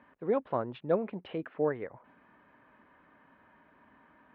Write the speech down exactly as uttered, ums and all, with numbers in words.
The real plunge no one can take for you.